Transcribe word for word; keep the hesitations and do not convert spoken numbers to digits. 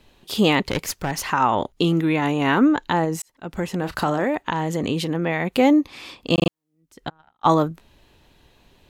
can't express how angry I am as a person of color, as an Asian American, and uh, all of